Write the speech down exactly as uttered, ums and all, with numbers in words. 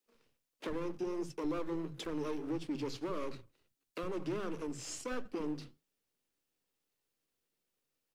Corinthians eleven twenty-eight, which we just read, and again in Second